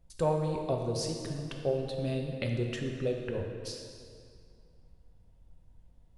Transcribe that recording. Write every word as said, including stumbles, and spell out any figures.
Story of the Second Old Man and the Two Black Dogs.